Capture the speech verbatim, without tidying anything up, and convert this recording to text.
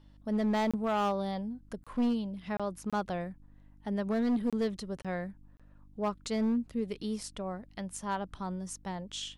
When the men were all in, the queen, Harold's mother, and the women who lived with her, walked in through the east door and sat upon this bench.